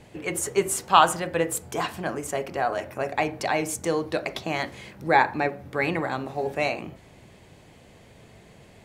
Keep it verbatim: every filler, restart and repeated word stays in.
It's it's positive, but it's definitely psychedelic. Like I, I still do, I can't wrap my brain around the whole thing.